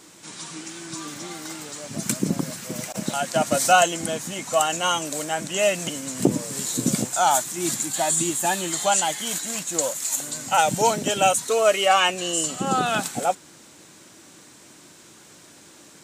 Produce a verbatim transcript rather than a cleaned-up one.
Tafadhali mmefika wanangu, niambieni. Ah, fiti kabisa. Yani nilikuwa na kitu hicho. Ah, bonge la story yani. Ah. Alafu